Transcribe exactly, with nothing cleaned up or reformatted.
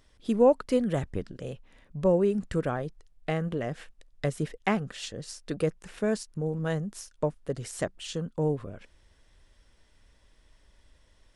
He walked in rapidly, bowing to right and left as if anxious to get the first moments of the reception over.